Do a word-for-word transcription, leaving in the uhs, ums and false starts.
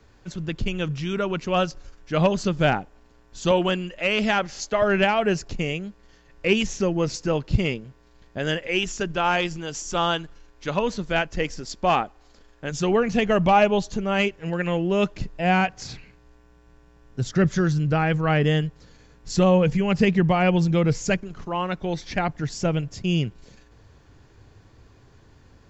with the king of Judah, which was Jehoshaphat. So when Ahab started out as king, Asa was still king. And then Asa dies and his son Jehoshaphat takes his spot. And so we're going to take our Bibles tonight and we're going to look at the scriptures and dive right in. So if you want to take your Bibles and go to Second Chronicles chapter seventeen.